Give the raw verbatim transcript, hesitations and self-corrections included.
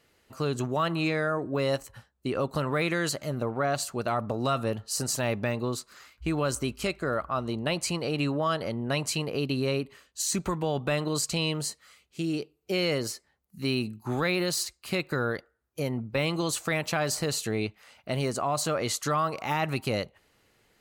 Includes one year with the Oakland Raiders and the rest with our beloved Cincinnati Bengals. He was the kicker on the nineteen eighty-one and nineteen eighty-eight Super Bowl Bengals teams. He is the greatest kicker in Bengals franchise history, and he is also a strong advocate